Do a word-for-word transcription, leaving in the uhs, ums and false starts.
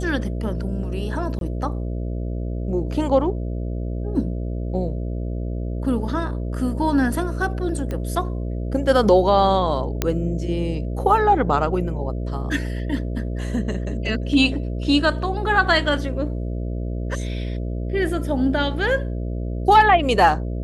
파주를 대표하는 동물이 하나 더 있다? 뭐 캥거루? 응. 어. 그리고 하, 그거는 생각해본 적이 없어? 근데 난 너가 왠지 코알라를 말하고 있는 것 같아. 내가 귀, 귀가 동그랗다 해가지고. 그래서 정답은? 코알라입니다.